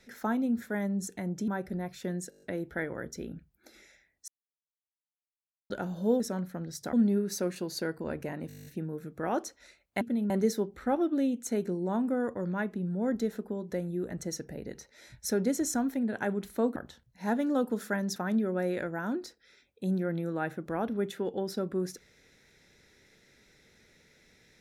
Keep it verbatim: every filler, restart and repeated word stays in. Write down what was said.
finding friends and deepen my connections a priority. A whole on from the start, new social circle again if you move abroad, and this will probably take longer or might be more difficult than you anticipated. So this is something that I would focus on. Having local friends find your way around in your new life abroad, which will also boost